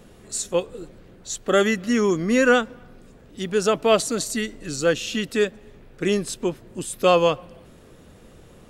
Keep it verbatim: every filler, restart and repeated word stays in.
справедливого мира и безопасности и защите принципов устава